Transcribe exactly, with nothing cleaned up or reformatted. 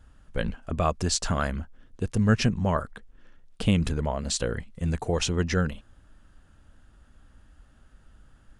About this time that the merchant Mark came to the monastery in the course of a journey.